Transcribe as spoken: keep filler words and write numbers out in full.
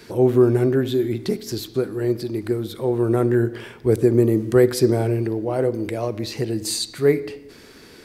Over and unders, he takes the split reins and he goes over and under with him and he breaks him out into a wide open gallop. He's headed straight